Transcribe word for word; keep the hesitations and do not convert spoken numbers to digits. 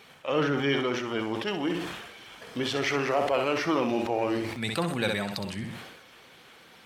Ah, je vais, je vais voter, oui. Mais ça ne changera pas grand-chose à mon point de vue. Mais comme vous l'avez entendu,